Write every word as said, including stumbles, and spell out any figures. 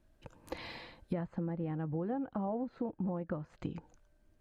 Ja sam Marijana Buljan, a ovo su moji gosti.